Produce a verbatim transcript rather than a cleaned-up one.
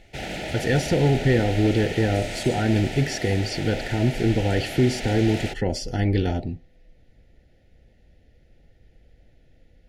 Als erster Europäer wurde er zu einem X-Games-Wettkampf im Bereich Freestyle Motocross eingeladen.